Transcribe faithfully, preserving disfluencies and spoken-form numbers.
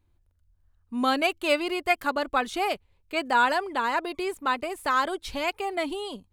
મને કેવી રીતે ખબર પડશે કે દાડમ ડાયાબિટીસ માટે સારું છે કે નહીં?